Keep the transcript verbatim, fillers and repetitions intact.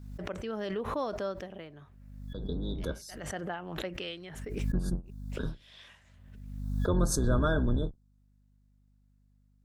¿Deportivos de lujo o todoterreno? Pequeñitas. Ya la acertábamos, pequeñas, sí. ¿Cómo se llamaba el muñeco?